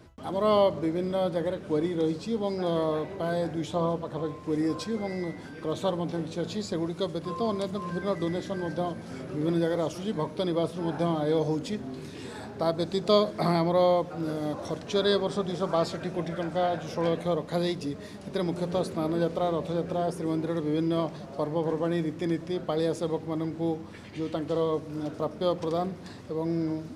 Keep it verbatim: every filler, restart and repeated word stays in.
आमर विभिन्न जगह क्वेरी रही प्राय दुईश पाखापाखि क्वेरी अच्छी क्रसर किसी अच्छी से गुड़िक व्यतीत अन्य विभिन्न डोनेशन विभिन्न जगह आसूँ भक्त निवास आय हो व्यतीत आमर खर्चर वर्ष दुईश बासठी कोटी टंका षोल लक्ष रखा मुख्यतः स्नान यात्रा रथ यात्रा श्रीमंदिर विभिन्न पर्वपर्वाणी रीतिनीति पालिया सेवक मानू जो प्राप्य प्रदान एवं